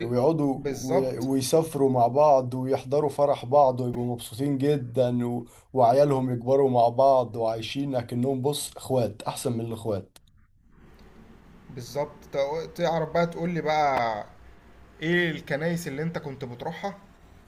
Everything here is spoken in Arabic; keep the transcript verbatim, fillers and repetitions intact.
ويقعدوا وي- بالظبط. ويسافروا مع بعض ويحضروا فرح بعض ويبقوا مبسوطين جدا و... وعيالهم يكبروا مع بعض وعايشين اكنهم بص اخوات احسن من الاخوات. بالظبط. تع- تعرف بقى تقول لي بقى ايه الكنايس اللي انت كنت بتروحها؟